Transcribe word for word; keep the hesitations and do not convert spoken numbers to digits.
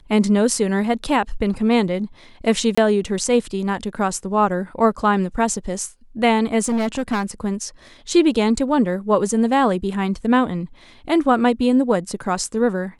And no sooner had Cap been commanded, if she valued her safety, not to cross the water or climb the precipice, than, as a natural consequence, she began to wonder what was in the valley behind the mountain, and what might be in the woods across the river.